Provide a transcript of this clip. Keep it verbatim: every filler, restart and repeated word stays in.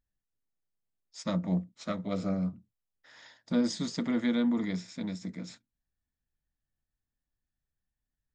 Sapo, sapo asado. Entonces, ¿usted prefiere hamburguesas en este caso?